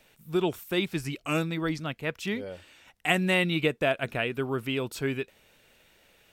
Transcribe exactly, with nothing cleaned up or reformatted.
little thief is the only reason I kept you. Yeah. And then you get that, okay, the reveal too that